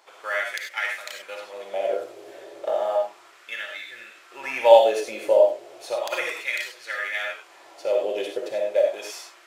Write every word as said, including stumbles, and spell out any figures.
graphics, iPhone, it doesn't really matter. Um, you know, you can leave all this default. So I'm going to hit cancel because I already have it. So we'll just pretend that this